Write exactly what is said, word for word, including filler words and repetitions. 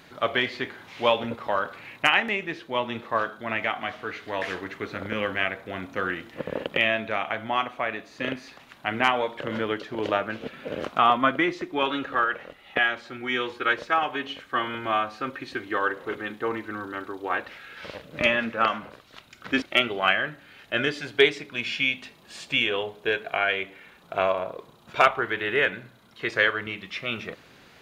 a basic welding cart. Now I made this welding cart when I got my first welder, which was a Miller-Matic one thirty, and uh, I've modified it since. I'm now up to a Miller two eleven. Uh, my basic welding cart has some wheels that I salvaged from uh, some piece of yard equipment, don't even remember what, and um, this angle iron, and this is basically sheet steel that I uh, pop riveted in in case I ever need to change it.